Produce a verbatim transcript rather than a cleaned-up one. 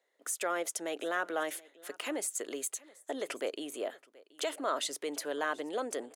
strives to make lab life, for chemists at least, a little bit easier. Jeff Marsh has been to a lab in London